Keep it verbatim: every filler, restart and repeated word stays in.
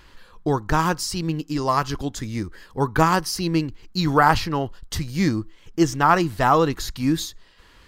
or God seeming illogical to you, or God seeming irrational to you is not a valid excuse